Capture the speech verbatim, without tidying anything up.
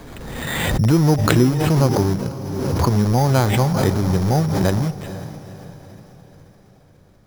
Deux mots-clés sur la gauche. Premièrement, l'argent et deuxièmement, la lutte.